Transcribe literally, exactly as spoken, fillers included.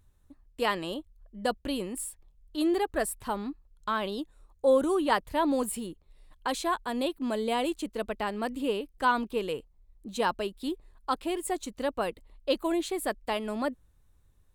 त्याने the prince, Indraprastham आणि ओरू याथ्रामोझी अशा अनेक मल्याळी चित्रपटांमध्ये काम केले, ज्यापैकी अखेरचा चित्रपट एकोणीसशे सत्त्याण्णऊ मध्ये